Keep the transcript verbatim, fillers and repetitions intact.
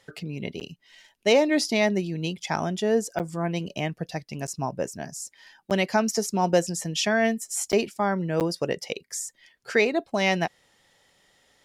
community. They understand the unique challenges of running and protecting a small business. When it comes to small business insurance, State Farm knows what it takes. Create a plan that